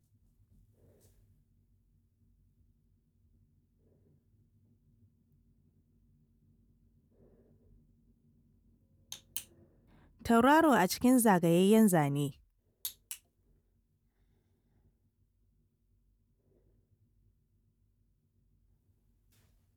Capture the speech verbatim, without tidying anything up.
Tauraro a cikin zagayayyen zane.